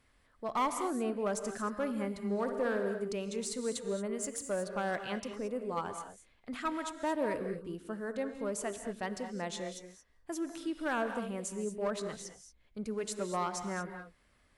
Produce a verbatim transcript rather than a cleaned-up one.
will also enable us to comprehend more thoroughly the dangers to which women is exposed by our antiquated laws, and how much better it would be for her to employ such preventive measures as would keep her out of the hands of the abortionists, into which the laws now